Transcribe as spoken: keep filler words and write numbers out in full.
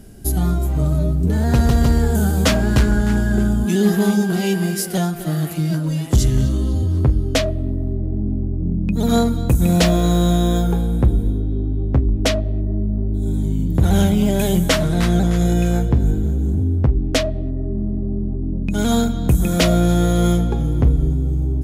You won't make me stop fucking with you. Uh-uh. I, I, I, uh-uh.